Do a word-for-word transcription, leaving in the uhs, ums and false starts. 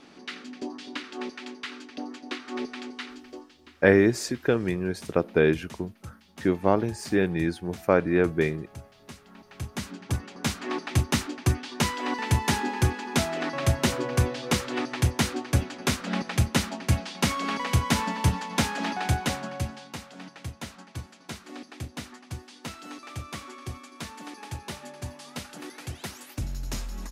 É esse caminho estratégico que o valencianismo faria bem.